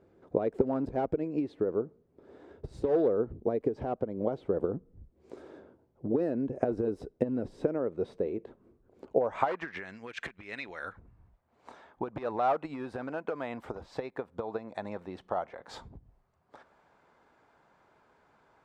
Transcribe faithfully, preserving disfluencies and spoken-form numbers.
like the ones happening East River, solar, like is happening West River, wind, as is in the center of the state, or hydrogen, which could be anywhere, would be allowed to use eminent domain for the sake of building any of these projects.